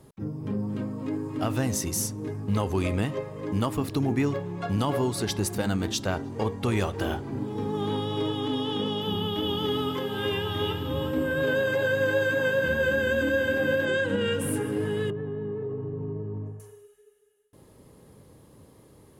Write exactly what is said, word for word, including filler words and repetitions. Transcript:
Avensis. Ново име, нов автомобил, нова осъществена мечта от Toyota.